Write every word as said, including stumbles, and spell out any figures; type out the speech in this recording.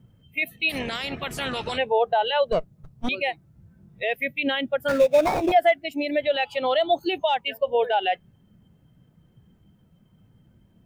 उनसठ परसेंट लोगों ने वोट डाला है उधर, ठीक है। उनसठ परसेंट लोगों ने इंडिया साइड कश्मीर में जो इलेक्शन हो रहे हैं मुख्तलिफ पार्टीज को वोट डाला है।